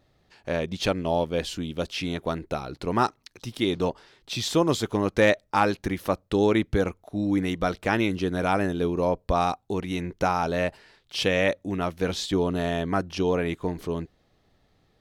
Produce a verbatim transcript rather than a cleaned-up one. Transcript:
diciannove, sui vaccini e quant'altro, ma ti chiedo, ci sono secondo te altri fattori per cui nei Balcani e in generale nell'Europa orientale c'è un'avversione maggiore nei confronti